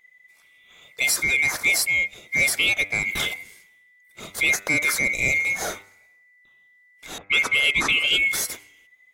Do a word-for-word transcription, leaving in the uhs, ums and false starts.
Das wir nicht wissen, was wäre dann? Vielleicht geht es ja ähnlich. Manchmal habe ich so Angst.